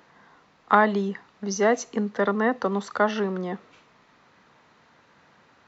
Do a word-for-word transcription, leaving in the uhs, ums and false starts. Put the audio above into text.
ali взять интернета ну скажи мне